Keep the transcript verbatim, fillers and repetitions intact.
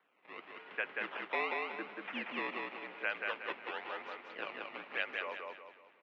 that that the, the, the people in terms of performance, you know, in terms of